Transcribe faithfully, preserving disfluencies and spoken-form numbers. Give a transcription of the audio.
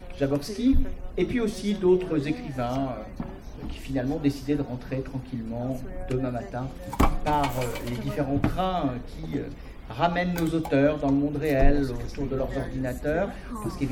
Jaworski, et puis aussi d'autres écrivains euh, qui finalement décidaient de rentrer tranquillement demain matin par euh, les différents trains qui euh, ramènent nos auteurs dans le monde réel autour de leurs ordinateurs, parce